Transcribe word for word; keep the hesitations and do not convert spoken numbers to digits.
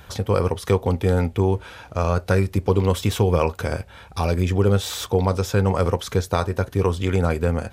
vlastně toho evropského kontinentu, tady ty podobnosti jsou velké, ale když budeme zkoumat zase jenom evropské státy, tak ty rozdíly najdeme.